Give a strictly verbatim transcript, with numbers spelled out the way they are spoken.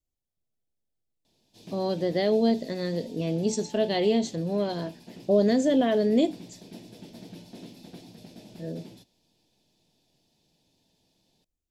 اه ده دوت انا يعني نفسي اتفرج عليه عشان هو هو نزل على النت.